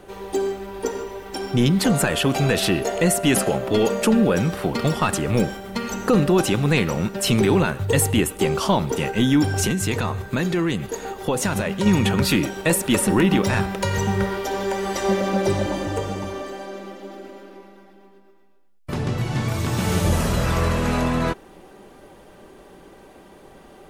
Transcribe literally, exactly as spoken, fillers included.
您正在收听的是 S B S 广播中文普通话节目，更多节目内容请浏览 s b s 点 com 点 a u 闲斜杠 Mandarin 或下载应用程序 S B S Radio App。